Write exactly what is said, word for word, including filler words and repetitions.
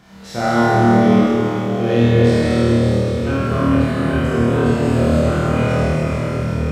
Sound waves.